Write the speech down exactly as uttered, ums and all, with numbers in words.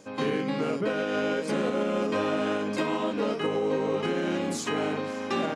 In the better land on the golden strand.